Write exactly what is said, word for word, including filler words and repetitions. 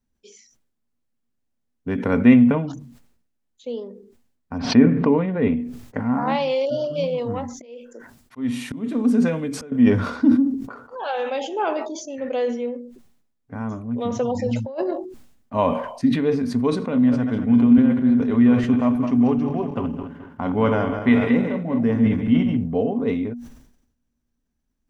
Letra D, então? Sim. Acertou, hein, velho? Aê, um acerto. Foi chute ou você realmente sabia? Ah, eu imaginava que sim, no Brasil. Caramba, que Lança bastante coisa. Ó, se tivesse, se fosse para mim essa pergunta, eu não ia acreditar. Eu ia chutar futebol de botão. Agora, peteca moderna e biribol, velho.